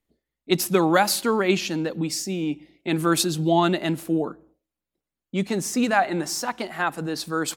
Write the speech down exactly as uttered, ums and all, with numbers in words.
It's the restoration that we see in verses one and four. You can see that in the second half of this verse